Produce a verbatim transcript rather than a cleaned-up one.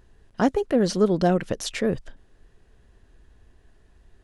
I think there is little doubt of its truth.